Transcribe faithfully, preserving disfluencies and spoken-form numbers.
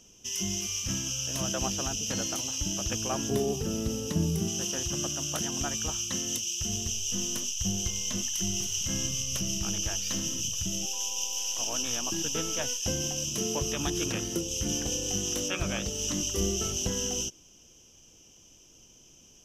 Kalau ada masalah nanti saya datanglah Pantai Kelambu. Saya cari tempat-tempat yang menarik lah. Nah, ini guys. Oh ini ya maksudnya nih guys. Spot yang mancing guys. Tengok guys.